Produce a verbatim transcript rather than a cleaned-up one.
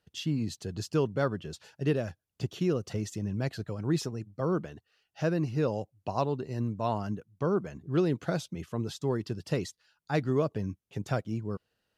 cheese to distilled beverages. I did a tequila tasting in Mexico, and recently bourbon. Heaven Hill Bottled in Bond bourbon really impressed me from the story to the taste. I grew up in Kentucky, where